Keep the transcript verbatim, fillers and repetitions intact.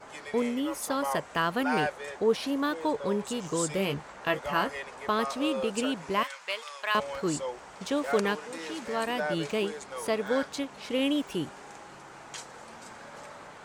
उन्नीस सौ सत्तावन में ओशीमा को उनकी गोदैन अर्थात पाँचवीं डिग्री ब्लैक बेल्ट प्राप्त हुई, जो फुनाकोशी द्वारा दी गई सर्वोच्च श्रेणी थी।